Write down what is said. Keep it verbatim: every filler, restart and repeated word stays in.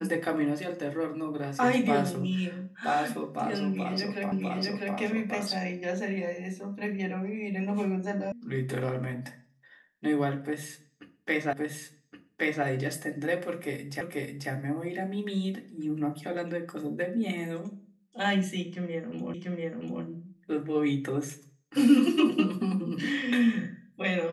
De Camino hacia el terror, no, gracias, Ay, Dios paso, mío. paso, Dios paso, mío, yo paso, creo pa que yo paso, creo que mi paso, paso. pesadilla sería eso. Prefiero vivir en los juegos del hambre. Literalmente. No, igual, pues, pesa, pues, pesadillas tendré porque ya, porque ya me voy a ir a mimir y uno aquí hablando de cosas de miedo. Ay, sí, qué miedo, amor, qué miedo, amor. Los bobitos. Bueno.